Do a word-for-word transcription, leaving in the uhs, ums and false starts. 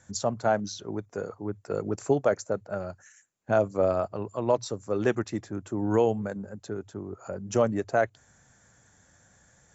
And sometimes with the, with the, with fullbacks that uh, have uh, a, a lots of liberty to to roam and, and to to uh, join the attack.